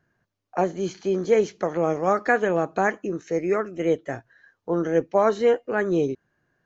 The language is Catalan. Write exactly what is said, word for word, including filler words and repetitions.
Es distingeix per la roca de la part inferior dreta, on reposa l'anyell.